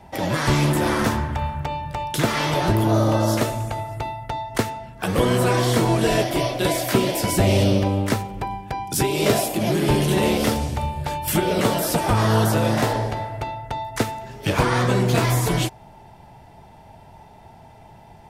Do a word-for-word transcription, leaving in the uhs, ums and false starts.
Gemeinsam, klein und groß. An unserer Schule gibt es viel zu sehen. Sie ist gemütlich, fühlen uns zu Hause. Wir haben Platz zum Spielen.